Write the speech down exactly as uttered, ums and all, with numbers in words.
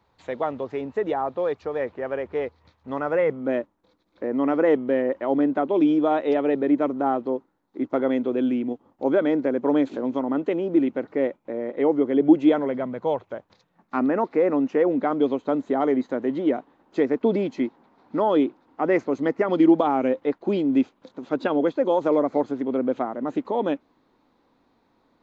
quando si è insediato, e cioè che, avre, che non, avrebbe, eh, non avrebbe aumentato l'I V A e avrebbe ritardato il pagamento dell'I M U. Ovviamente le promesse non sono mantenibili, perché eh, è ovvio che le bugie hanno le gambe corte, a meno che non c'è un cambio sostanziale di strategia. Cioè, se tu dici noi adesso smettiamo di rubare e quindi facciamo queste cose, allora forse si potrebbe fare, ma siccome